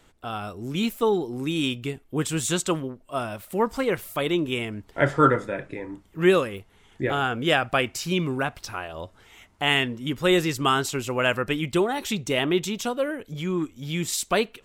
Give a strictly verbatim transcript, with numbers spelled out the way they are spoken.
uh, Lethal League, which was just a uh, four-player fighting game. I've heard of that game. Really? Yeah. Um, yeah, by Team Reptile. And you play as these monsters or whatever, but you don't actually damage each other. You you spike